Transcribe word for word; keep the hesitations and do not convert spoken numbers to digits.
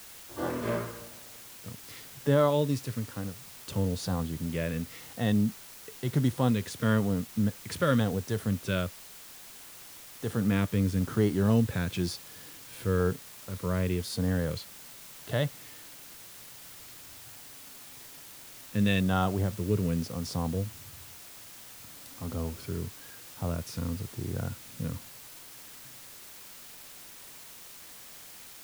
There are all these different kind of tonal sounds you can get, and and it could be fun to experiment experiment with different uh, different mappings and create your own patches for a variety of scenarios. Okay. And then uh, we have the Woodwinds Ensemble. I'll go through how that sounds at the uh, you know.